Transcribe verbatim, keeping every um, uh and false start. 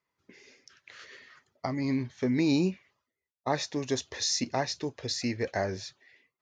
I mean, for me, I still just perceive I still perceive it as